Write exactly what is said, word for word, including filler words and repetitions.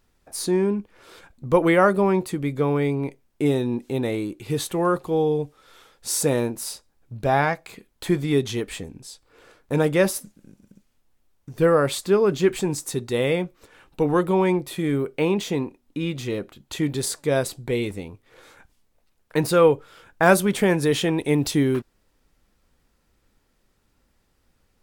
soon. But we are going to be going in in a historical sense back to the Egyptians. And I guess there are still Egyptians today, but we're going to ancient Egypt to discuss bathing. And so as we transition into